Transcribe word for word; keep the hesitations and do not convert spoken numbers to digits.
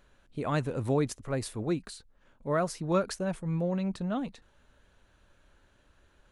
He either avoids the place for weeks, or else he works there from morning to night.